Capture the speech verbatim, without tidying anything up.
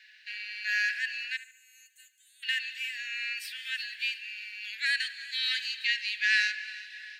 الإنس والجن على الله كذبا